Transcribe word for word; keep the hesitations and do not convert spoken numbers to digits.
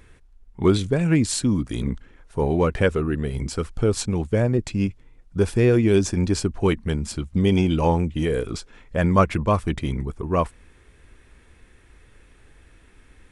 was very soothing for whatever remains of personal vanity, the failures and disappointments of many long years, and much buffeting with a rough